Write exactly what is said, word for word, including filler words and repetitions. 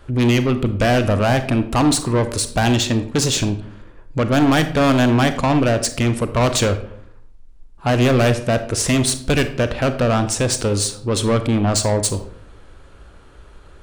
been able to bear the rack and thumbscrew of the Spanish Inquisition, but when my turn and my comrades came for torture, I realized that the same spirit that helped our ancestors was working in us also.